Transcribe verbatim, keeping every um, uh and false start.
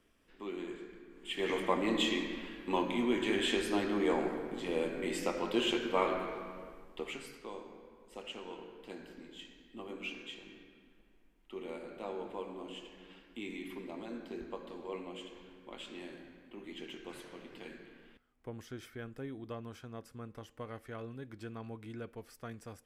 Były świeżo w pamięci mogiły, gdzie się znajdują, gdzie miejsca potyczek, walk. To wszystko zaczęło tętnić nowym życiem, które dało wolność i fundamenty pod tą wolność właśnie drugiej Rzeczypospolitej. Po mszy świętej udano się na cmentarz parafialny, gdzie na mogile powstańca